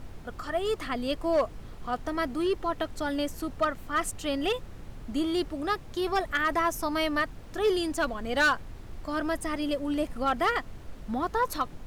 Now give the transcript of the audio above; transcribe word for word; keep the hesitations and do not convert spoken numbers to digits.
भर्खरै थालिएको हप्तामा दुई पटक चल्ने सुपरफास्ट ट्रेनले दिल्ली पुग्न केवल आधा समय मात्रै लिन्छ भनेर कर्मचारीले उल्लेख गर्दा म त छक्क